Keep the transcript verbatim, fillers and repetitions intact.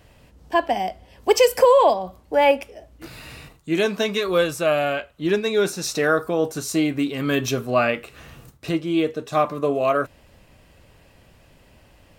puppet, which is cool. Like, you didn't think it was uh, you didn't think it was hysterical to see the image of like Piggy at the top of the water?